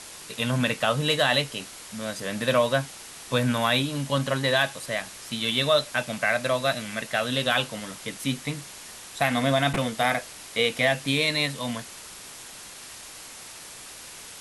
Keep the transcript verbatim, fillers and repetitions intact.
en los mercados ilegales, que donde se vende droga, pues no hay un control de datos. O sea, si yo llego a, a comprar droga en un mercado ilegal como los que existen, o sea, no me van a preguntar eh, qué edad tienes o